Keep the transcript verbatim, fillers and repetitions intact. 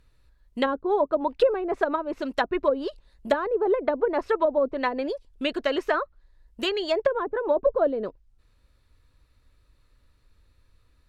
నాకు ఒక ముఖ్యమైన సమావేశం తప్పిపోయి, దానివల్ల డబ్బు నష్టపోబోతున్నానని మీకు తెలుసా? దీన్ని ఎంతమాత్రం ఒప్పుకోలేను.